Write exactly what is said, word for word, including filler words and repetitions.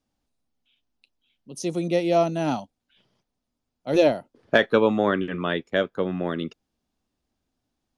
Let's see if we can get you on now. Are you there? Heck of a morning, Mike. Heck of a morning.